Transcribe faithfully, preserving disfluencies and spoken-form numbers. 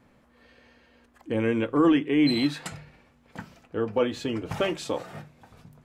And in the early eighties, everybody seemed to think so.